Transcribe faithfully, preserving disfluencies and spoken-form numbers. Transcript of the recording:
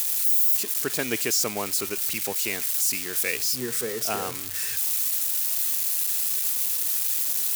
pretend to kiss someone so that people can't see your face. Your face, um, yeah.